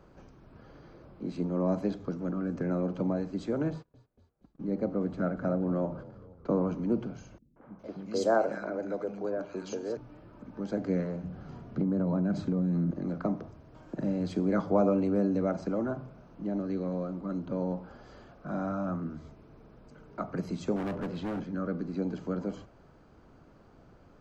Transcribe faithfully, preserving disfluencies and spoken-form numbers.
Y si no lo haces, pues bueno, el entrenador toma decisiones y hay que aprovechar cada uno todos los minutos. Esperar a ver lo que pueda suceder. Pues hay que primero ganárselo en, en el campo. Eh, si hubiera jugado al nivel de Barcelona, ya no digo en cuanto a, a precisión o no precisión, sino repetición de esfuerzos,